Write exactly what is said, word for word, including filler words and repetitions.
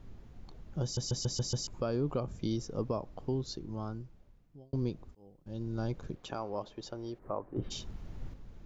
Biographies about Khun Sik Wan, Wong Myck Voh and Lai Keat Chau was recently published.